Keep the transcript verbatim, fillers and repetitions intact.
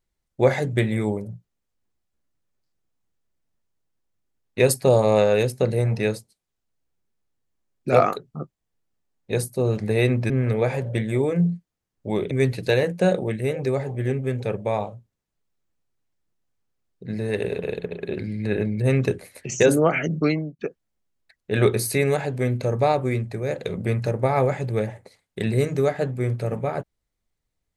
واحد بليون. يا اسطى، يا اسطى الهند يا اسطى. لا. فكر. يا اسطى الهند واحد بليون وبنت تلاتة، والهند واحد بليون بنت أربعة. ال... ال... الهند. يا الصين اسطى واحد بوينت. ال- الصين واحد بوينت أربعة بوينت وا... بوينت أربعة واحد واحد. الهند واحد بوينت أربعة.